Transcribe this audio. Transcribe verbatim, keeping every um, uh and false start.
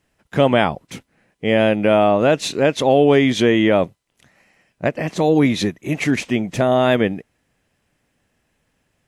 come out. And uh, that's that's always a uh, that, that's always an interesting time. And